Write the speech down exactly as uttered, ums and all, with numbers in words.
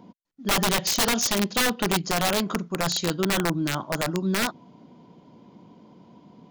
La direcció del centre autoritzarà la incorporació d'un alumne o d'alumna